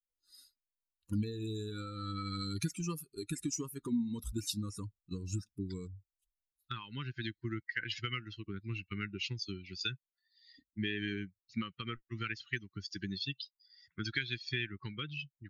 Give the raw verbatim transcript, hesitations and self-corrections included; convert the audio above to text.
Mais euh, qu'est-ce que tu as fait, qu'est-ce que tu as fait comme autre destination, genre juste pour. Euh... Alors moi j'ai fait du coup le, j'ai fait pas mal de trucs honnêtement, j'ai pas mal de chance, je sais, mais ça m'a pas mal ouvert l'esprit donc c'était bénéfique. En tout cas j'ai fait le Cambodge, du